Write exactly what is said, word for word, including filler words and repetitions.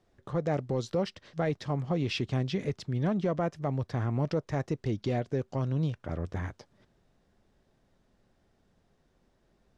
در بازداشت و اتهام‌های شکنجه اطمینان یابد و متهمان را تحت پیگرد قانونی قرار دهد.